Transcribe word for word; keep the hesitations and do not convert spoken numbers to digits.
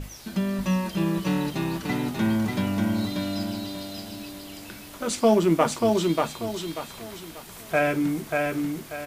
That's forwards and backwards, forwards and backwards, forwards and backwards. Um, um, uh